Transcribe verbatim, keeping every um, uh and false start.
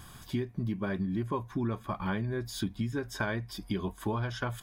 hielten die beiden Liverpooler Vereine zu dieser Zeit ihre Vorherrschaft